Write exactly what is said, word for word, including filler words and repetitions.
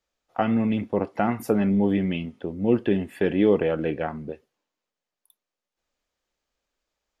Hanno un'importanza nel movimento molto inferiore alle gambe.